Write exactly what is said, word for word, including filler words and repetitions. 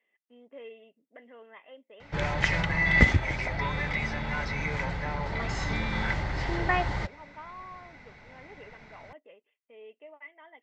Ừm, thì bình thường là em sẽ Shin bay. Cũng hông có được, ơ, giới thiệu rầm rộ á chị, thì cái quán đó là